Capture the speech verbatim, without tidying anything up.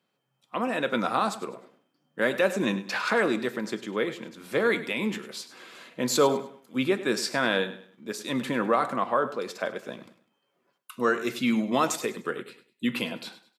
I'm going to end up in the hospital, right? That's an entirely different situation. It's very dangerous. And so we get this kind of, this in between a rock and a hard place type of thing, where if you want to take a break, you can't.